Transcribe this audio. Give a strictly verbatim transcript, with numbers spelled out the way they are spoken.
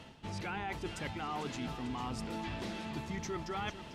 Skyactiv technology from Mazda. The future of driving.